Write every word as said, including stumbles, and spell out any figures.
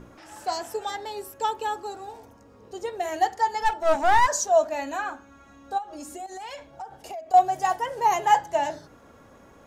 सासू माँ मैं इसका क्या करूं? तुझे मेहनत करने का बहुत शौक है ना, तो अब इसे ले और खेतों में जाकर मेहनत कर।